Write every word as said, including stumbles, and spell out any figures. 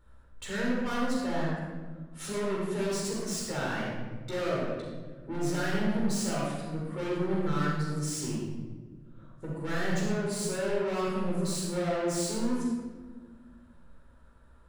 turned upon his back, floated face to the sky, derelict, resigning himself to the cradling arms of the sea. The gradual, slow rocking of the swell soothed